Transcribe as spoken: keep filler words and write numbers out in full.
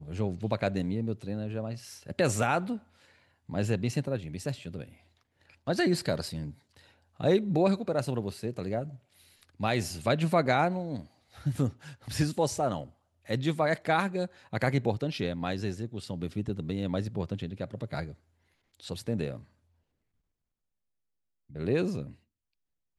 Eu já vou pra academia, meu treino já é mais. É pesado, mas é bem centradinho, bem certinho também. Mas é isso, cara, assim. Aí, boa recuperação pra você, tá ligado? Mas vai devagar, não, não precisa forçar, não. É devagar, carga, a carga é importante, é, mas a execução bem feita também é mais importante ainda que a própria carga. Só pra você entender, ó. Beleza?